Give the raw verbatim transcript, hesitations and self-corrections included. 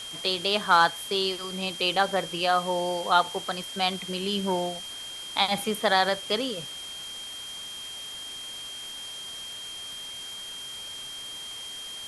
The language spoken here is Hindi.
टेढ़े हाथ से उन्हें टेढ़ा कर दिया हो, आपको पनिशमेंट मिली हो, ऐसी शरारत करी है?